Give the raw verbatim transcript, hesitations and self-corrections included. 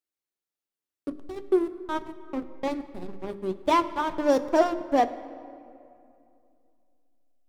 When we get onto the third trip,